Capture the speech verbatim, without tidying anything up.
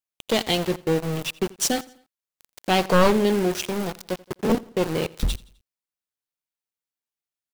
der eingebogene Spitze, zwei goldenen Muscheln nach der Füllung belegt.